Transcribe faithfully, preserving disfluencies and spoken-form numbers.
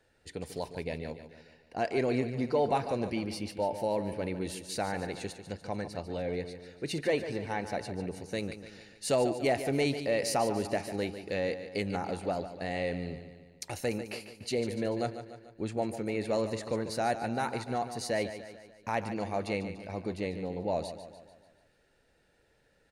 He's going to flop again, yo. Uh, you know, you, you go back on the B B C Sport forums when he was signed, and it's just, the comments are hilarious, which is great because in hindsight it's a wonderful thing. So yeah, for me, uh, Salah was definitely uh, in that as well. Um, I think James Milner was one for me as well of this current side, and that is not to say I didn't know how James, how good James Milner was.